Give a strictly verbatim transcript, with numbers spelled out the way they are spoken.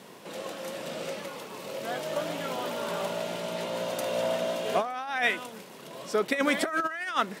All right, so can we turn around?